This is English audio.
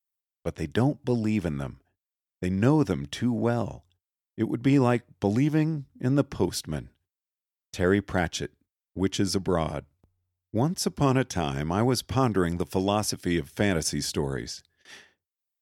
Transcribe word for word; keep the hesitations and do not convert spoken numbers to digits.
but they don't believe in them. They know them too well. It would be like believing in the postman. Terry Pratchett, Witches Abroad. Once upon a time, I was pondering the philosophy of fantasy stories.